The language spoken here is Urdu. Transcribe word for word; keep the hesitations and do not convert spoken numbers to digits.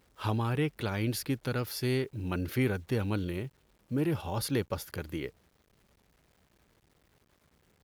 ہمارے کلائنٹس کی طرف سے منفی رد عمل نے میرے حوصلے پست کر دیے۔